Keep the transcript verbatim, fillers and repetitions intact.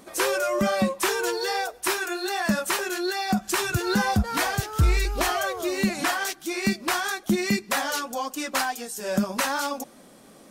To the right, to the left, to the left, to the left, to the left. Now kick, now kick, now kick, now kick. Now walk it by yourself. Now